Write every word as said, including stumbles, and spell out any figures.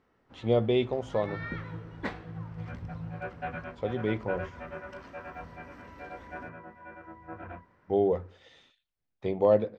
Tinha bacon só, né? Só de bacon, acho. Boa. Tem borda...